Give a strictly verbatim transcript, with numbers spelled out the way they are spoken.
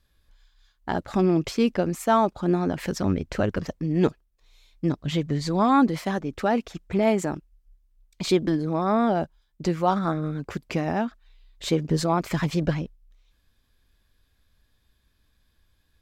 à prendre mon pied comme ça, en prenant, en faisant mes toiles comme ça. Non, non, j'ai besoin de faire des toiles qui plaisent. J'ai besoin de voir un coup de cœur. J'ai besoin de faire vibrer.